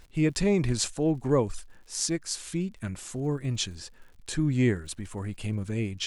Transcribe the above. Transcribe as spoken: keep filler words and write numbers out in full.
He attained his full growth, six feet and four inches, two years before he came of age.